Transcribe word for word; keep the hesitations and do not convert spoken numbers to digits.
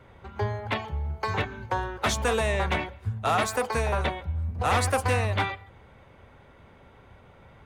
Astelen, astertea, astertea.